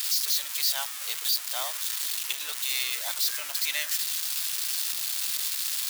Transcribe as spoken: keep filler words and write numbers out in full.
situaciones que se han eh, presentado es lo que a nosotros nos tiene